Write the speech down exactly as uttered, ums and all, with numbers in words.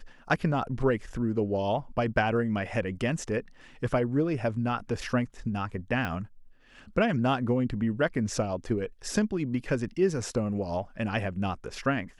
I cannot break through the wall by battering my head against it if I really have not the strength to knock it down. But I am not going to be reconciled to it simply because it is a stone wall and I have not the strength.